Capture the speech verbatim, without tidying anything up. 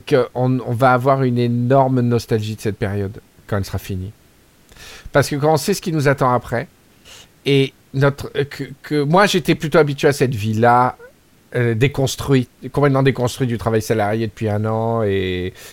qu'on on va avoir une énorme nostalgie de cette période quand elle sera finie. Parce que quand on sait ce qui nous attend après, et notre, que, que moi j'étais plutôt habitué à cette vie-là, euh, déconstruite, complètement déconstruite du travail salarié depuis un an, et,